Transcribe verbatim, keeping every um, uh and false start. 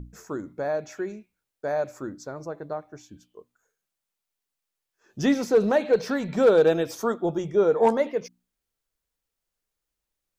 fruit. Bad tree, bad fruit. Sounds like a Doctor Seuss book. Jesus says, make a tree good and its fruit will be good. Or make a tree